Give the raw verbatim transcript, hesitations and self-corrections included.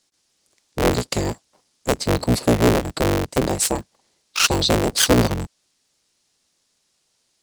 Melika est une confrérie de la communauté Bassa, chargée d'absoudre les